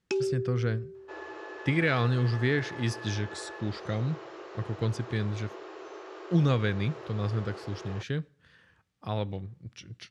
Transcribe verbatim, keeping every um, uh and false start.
presne to, že ty reálne už vieš ísť že k skúškam ako koncipient, že unavený, to nazvem tak slušnejšie, alebo č- č-